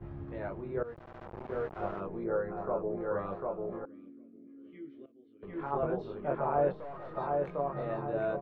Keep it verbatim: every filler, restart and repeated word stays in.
Yeah, we are, we are, uh, we are in trouble. We are in trouble. Huge levels of confidence at the highest, the highest office, and uh,